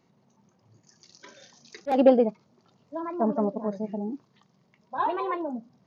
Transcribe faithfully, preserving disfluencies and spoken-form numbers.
lagi bell दे जा sama-sama tuh kursi paling. Mani mani mani.